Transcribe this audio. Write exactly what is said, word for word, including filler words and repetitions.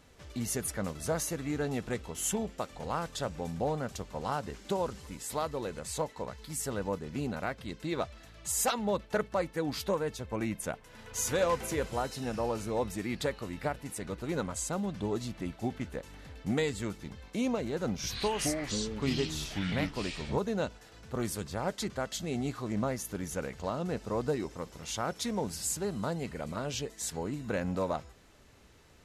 Iseckanog za serviranje preko supa, kolača, bombona, čokolade, torti, sladoleda, sokova, kisele vode, vina, rakije, piva. Samo trpajte u što veća kolica. Sve opcije plaćanja dolaze u obzir, i čekovi, kartice, gotovinama. Samo dođite i kupite. Međutim, ima jedan štos koji već nekoliko godina proizvođači, tačnije njihovi majstori za reklame, prodaju potrošačima uz sve manje gramaže svojih brendova.